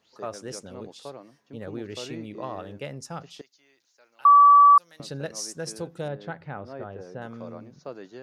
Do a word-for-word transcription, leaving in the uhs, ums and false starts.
podcast listener, which you know we would assume you are, then get in touch. Let's let's talk uh, Trackhouse, guys. Um,